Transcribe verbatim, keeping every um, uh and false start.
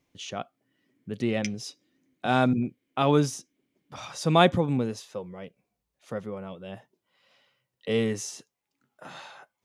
shut the D Ms. Um, I was so my problem with this film, right, for everyone out there, is